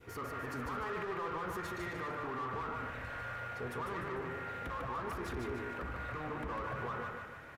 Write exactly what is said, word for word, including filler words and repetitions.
So, so it's one ninety-two dot one sixty-eight dot two dot one. So it's one ninety-two dot one sixty-eight dot two dot one.